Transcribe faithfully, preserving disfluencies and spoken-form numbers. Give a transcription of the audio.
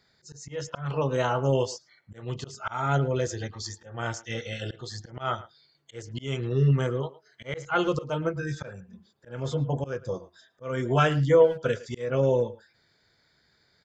Entonces, sí están rodeados de muchos árboles, el ecosistema, es- eh, el ecosistema es bien húmedo, es algo totalmente diferente. Tenemos un poco de todo, pero igual yo prefiero